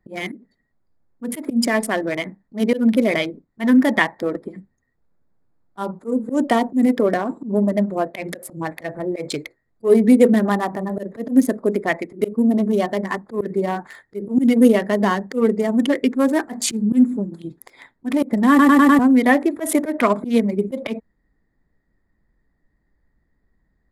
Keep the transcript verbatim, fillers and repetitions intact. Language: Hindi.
है। मुझसे तीन चार साल बड़े हैं। मेरी और उनकी लड़ाई हुई। मैंने उनका दाँत तोड़ दिया। अब वो दाँत मैंने तोड़ा, वो मैंने बहुत टाइम तक सँभाल के रखा लेजिट। कोई भी जब मेहमान आता ना घर पे तो मैं सबको दिखाती थी, देखो मैंने भैया का दाँत तोड़ दिया, देखो मैंने भैया का दाँत तोड़ दिया। मतलब it was a achievement for me. मतलब इतना था मेरा कि बस ये तो ट्रॉफी है मेरी। फिर